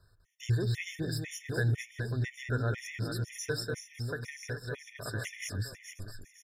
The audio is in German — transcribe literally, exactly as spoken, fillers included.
Die Richtlinie ist nicht notwendig und die Bereitschaft des